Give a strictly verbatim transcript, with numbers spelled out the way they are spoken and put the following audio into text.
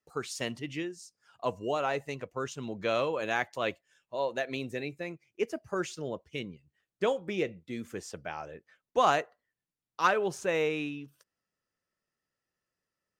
percentages of what I think a person will go and act like, oh, that means anything. It's a personal opinion. Don't be a doofus about it. But I will say